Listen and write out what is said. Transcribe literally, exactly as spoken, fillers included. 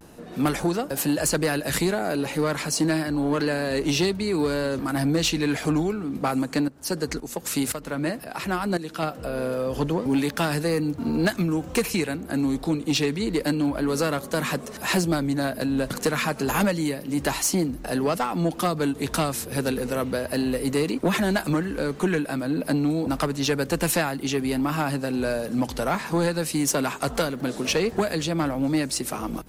ملحوظة في الأسابيع الأخيرة الحوار حسيناه أنه ولا إيجابي ومعناها ماشي للحلول بعد ما كانت سدت الأفق في فترة ما. احنا عندنا لقاء غدوة، واللقاء هذا نأمل كثيرا أنه يكون إيجابي، لأنه الوزارة اقترحت حزمة من الاقتراحات العملية لتحسين الوضع مقابل إيقاف هذا الإضراب الإداري، وإحنا نأمل كل الأمل أنه نقابة إجابة تتفاعل إيجابيا مع هذا المقترح، وهذا في صالح الطالب من كل شيء والجامعة العمومية بصفة عامة.